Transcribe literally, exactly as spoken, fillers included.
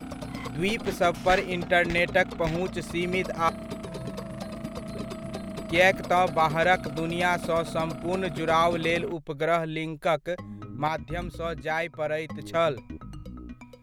द्वीपसभ पर इंटरनेटक पहुँच सीमित आ किएक तँ बाहरक दुनियासँ सम्पूर्ण जुड़ाव लेल उपग्रह लिङ्कक माध्यमसँ जाय पड़ैत छल।